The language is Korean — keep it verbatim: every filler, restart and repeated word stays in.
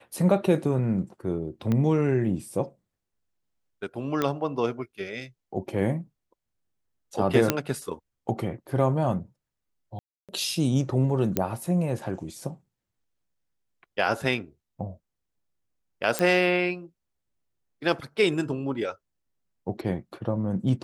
생각해둔 그 동물이 있어? 네, 동물로 한 번 더 해볼게. 오케이. 자, 오케이, 내가, 생각했어. 오케이. 그러면 혹시 이 동물은 야생에 살고 있어? 야생. 어, 야생. 그냥 밖에 있는 동물이야. 오케이. 그러면 이